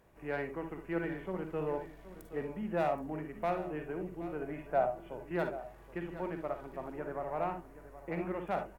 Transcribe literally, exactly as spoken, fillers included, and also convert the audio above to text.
en construcciones y sobre todo en vida municipal desde un punto de vista social. ¿Qué supone para Santa María de Bárbara engrosar